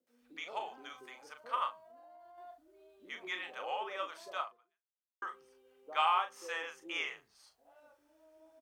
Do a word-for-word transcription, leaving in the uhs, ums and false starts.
Behold, new things have come. You can get into all the other stuff. Truth. God says is.